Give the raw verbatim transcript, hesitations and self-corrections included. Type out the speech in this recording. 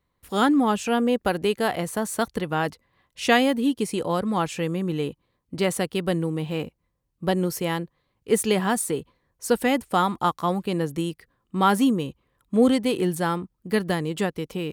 افغان معاشرہ میں پردے کا ایسا سخت رواج شاید ہی کسی اور معاشرے میں ملے جیسا کہ بنوں میں ہے بنوسیان اس لحاظ سے سفید فام آقاؤں کے نزدیک ماضی میں مورد الزام گردانے جاتے تھے ۔